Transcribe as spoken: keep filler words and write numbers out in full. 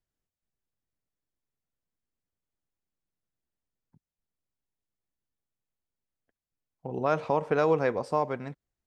والله الحوار في الاول هيبقى صعب ان انت